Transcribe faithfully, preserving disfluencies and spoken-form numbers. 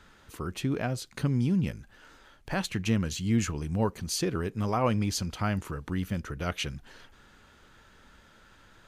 referred to as communion. Pastor Jim is usually more considerate in allowing me some time for a brief introduction.